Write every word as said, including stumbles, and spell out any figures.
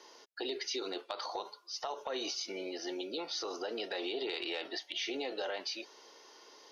Коллективный подход стал поистине незаменим в создании доверия и обеспечении гарантий.